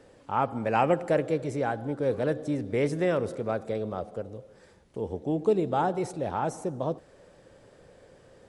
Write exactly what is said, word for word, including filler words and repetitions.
आप मिलावट करके किसी आदमी को एक गलत चीज़ बेच दें और उसके बाद कहेंगे माफ़ कर दो। तो हुकूकुल इबाद इस लिहाज से बहुत